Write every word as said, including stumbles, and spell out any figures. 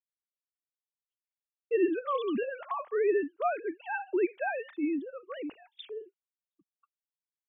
It is owned and operated by the Catholic Diocese of Lancaster.